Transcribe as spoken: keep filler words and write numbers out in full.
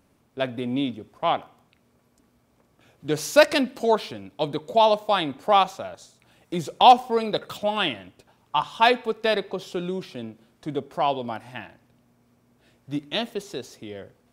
like they need your product. The second portion of the qualifying process is offering the client a hypothetical solution to the problem at hand. The emphasis here